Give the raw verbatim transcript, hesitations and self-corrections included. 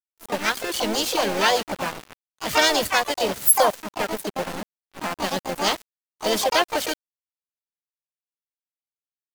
זה משהו שמישהי עלולה להיפגע. לכן אני החלטתי לחשוף את הסיפורים בפרק הזה, ולשתף פשוט